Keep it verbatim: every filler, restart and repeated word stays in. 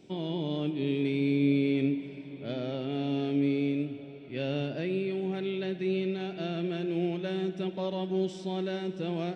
الضالين آمين. يا أيها الذين آمنوا لا تقربوا الصلاة